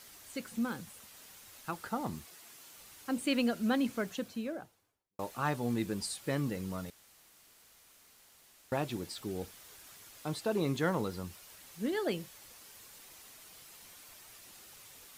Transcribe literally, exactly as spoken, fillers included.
Six months. How come? I'm saving up money for a trip to Europe. Well, I've only been spending money. Graduate school. I'm studying journalism. Really?